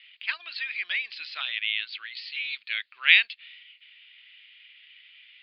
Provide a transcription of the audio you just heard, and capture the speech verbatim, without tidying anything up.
Kalamazoo Humane Society has received a grant